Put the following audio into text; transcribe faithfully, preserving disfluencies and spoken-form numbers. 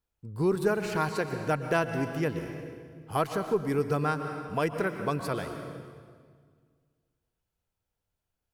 गुर्जर शासक दड्डा द्वितीयले हर्षको विरुद्धमा मैत्रक वंशलाई